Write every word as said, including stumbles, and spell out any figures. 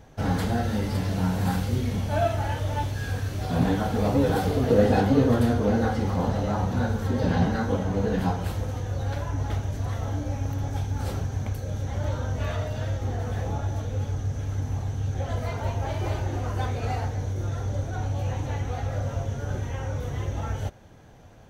ได้ในสถานที่นะครับสำหรับผู้เปิดสถานที่คนนะครับเปิดนำสิ่งของสำหรับท่านที่จะหน้าบนของเราด้วยนะครับ